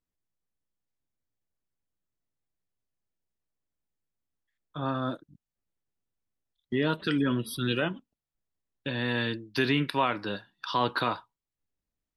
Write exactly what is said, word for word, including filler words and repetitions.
Aa, iyi hatırlıyor musun İrem? Ee, drink vardı. Halka.